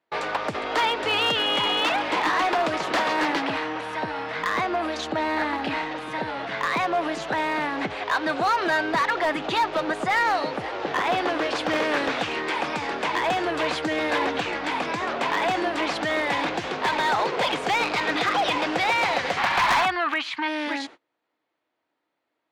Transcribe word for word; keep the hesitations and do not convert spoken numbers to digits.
I'm the woman, I don't gotta care for myself. I am a rich man. I am a rich man. I am a rich man. I'm my own biggest fan and I'm high in the man. I am a rich man.